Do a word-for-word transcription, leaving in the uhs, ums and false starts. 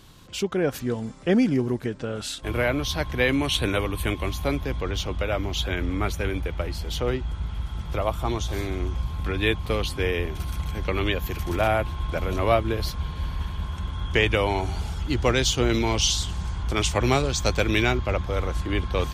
Su creación, Emilio Bruquetas. En Reanosa creemos en la evolución constante, por eso operamos en más de veinte países hoy. Trabajamos en proyectos de economía circular, de renovables, pero y por eso hemos transformado esta terminal para poder recibir todo.